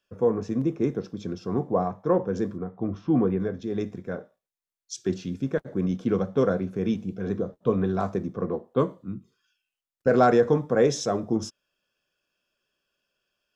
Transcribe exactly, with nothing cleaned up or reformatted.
performance indicators, qui ce ne sono quattro, per esempio un consumo di energia elettrica specifica, quindi i kilowattora riferiti per esempio a tonnellate di prodotto. Per l'aria compressa un consumo